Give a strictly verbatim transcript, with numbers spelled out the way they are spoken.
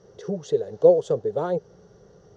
et hus eller en gård som bevaring.